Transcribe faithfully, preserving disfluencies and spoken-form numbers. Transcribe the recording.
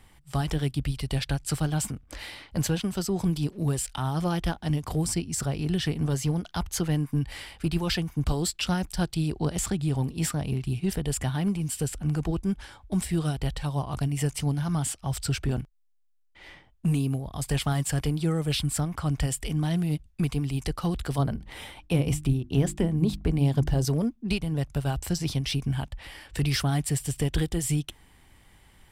weitere Gebiete der Stadt zu verlassen. Inzwischen versuchen die U S A weiter, eine große israelische Invasion abzuwenden. Wie die Washington Post schreibt, hat die U S-Regierung Israel die Hilfe des Geheimdienstes angeboten, um Führer der Terrororganisation Hamas aufzuspüren. Nemo aus der Schweiz hat den Eurovision Song Contest in Malmö mit dem Lied The Code gewonnen. Er ist die erste nicht-binäre Person, die den Wettbewerb für sich entschieden hat. Für die Schweiz ist es der dritte Sieg